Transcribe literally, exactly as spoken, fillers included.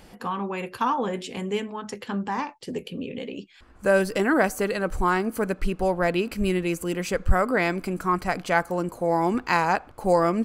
gone away to college and then want to come back to the community. Those interested in applying for the People Ready Communities Leadership Program can contact Jacqueline Corum at corum